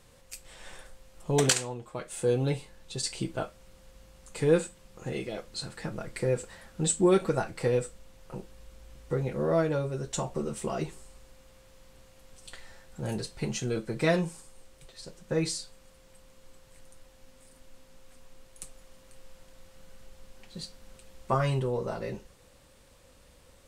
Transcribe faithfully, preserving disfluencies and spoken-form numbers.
holding on quite firmly just to keep that curve. There you go. So I've kept that curve, and just work with that curve and bring it right over the top of the fly, and then just pinch and loop again just at the base. Just bind all that in.